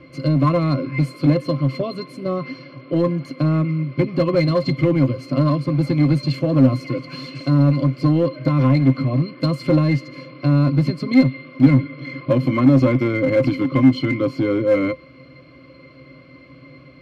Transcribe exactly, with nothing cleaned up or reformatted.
äh, war da bis zuletzt auch noch Vorsitzender und ähm, bin darüber hinaus Diplom-Jurist, also auch so ein bisschen juristisch vorbelastet ähm, und so da reingekommen. Das vielleicht äh, ein bisschen zu mir. Ja, auch von meiner Seite herzlich willkommen. Schön, dass ihr äh